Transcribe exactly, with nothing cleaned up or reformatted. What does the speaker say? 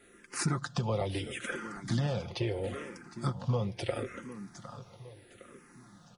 Frukt i våra liv, glädje och uppmuntran.